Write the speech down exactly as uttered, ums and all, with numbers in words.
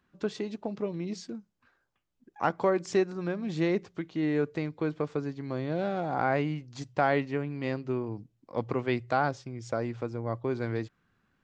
tô cheio de compromisso. Acordo cedo do mesmo jeito, porque eu tenho coisa pra fazer de manhã, aí de tarde eu emendo aproveitar, assim, sair e fazer alguma coisa ao invés de